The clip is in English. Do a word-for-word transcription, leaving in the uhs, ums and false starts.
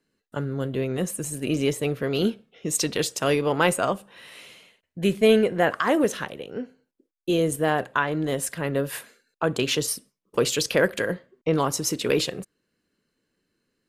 I'm the one doing this. This is the easiest thing for me, is to just tell you about myself. The thing that I was hiding is that I'm this kind of audacious, boisterous character in lots of situations.